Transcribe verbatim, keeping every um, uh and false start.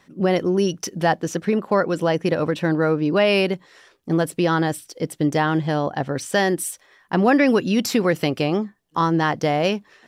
when it leaked that the Supreme Court was likely to overturn Roe v. Wade. And let's be honest, it's been downhill ever since. I'm wondering what you two were thinking on that day.